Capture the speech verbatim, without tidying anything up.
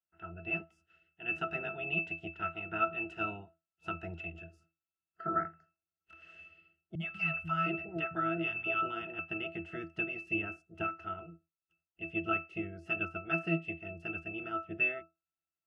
on the dance. And it's something that we need to keep talking about until something changes. Correct. You can find Deborah and me online at the naked truth w c s dot com. If you'd like to send us a message, you can send us an email through there.